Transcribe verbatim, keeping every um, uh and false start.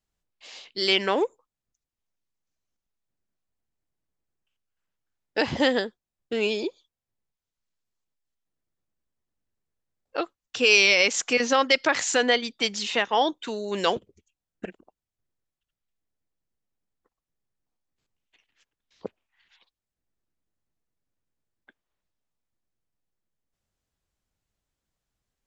Les noms? Oui. Ok. Est-ce qu'ils ont des personnalités différentes ou non?